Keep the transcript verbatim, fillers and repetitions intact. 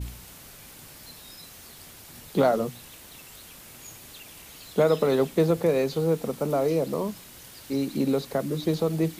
Claro, claro, pero yo pienso que de eso se trata la vida, ¿no? Y, y los cambios sí son difíciles.